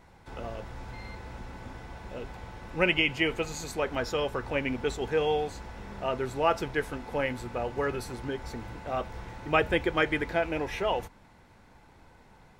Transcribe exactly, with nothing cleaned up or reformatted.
uh, uh, renegade geophysicists like myself are claiming abyssal hills. Uh, there's lots of different claims about where this is mixing. Uh, you might think it might be the continental shelf.